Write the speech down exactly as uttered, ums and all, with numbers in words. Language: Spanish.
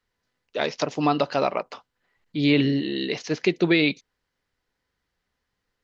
a estar fumando a cada rato. Y el estrés que tuve